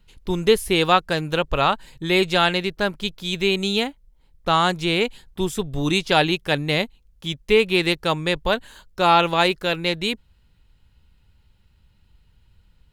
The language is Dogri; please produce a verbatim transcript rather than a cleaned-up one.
तुं'दे सेवा केंदर परा लेई जाने दी धमकी की देनी ऐ तां जे तुस बुरी चाल्ली कन्नै कीते गेदे कम्मै पर कारवाई करने दी